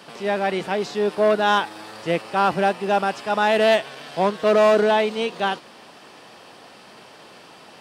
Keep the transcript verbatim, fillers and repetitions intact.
立ち上がり最終コーナー、チェッカーフラッグが待ち構える。コントロールラインにが